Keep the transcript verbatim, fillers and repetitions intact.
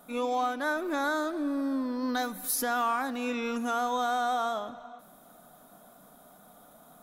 ونهى النفس عن الهوى